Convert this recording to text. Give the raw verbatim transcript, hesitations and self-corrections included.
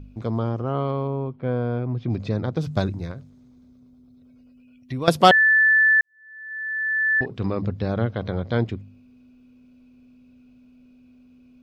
kemarau ke musim hujan atau sebaliknya. Diwaspadai demam berdarah kadang-kadang juga